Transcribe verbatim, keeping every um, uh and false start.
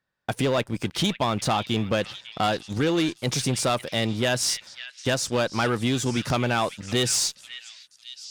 I feel like we could keep on talking, but uh, really interesting stuff. And yes, guess what? My reviews will be coming out this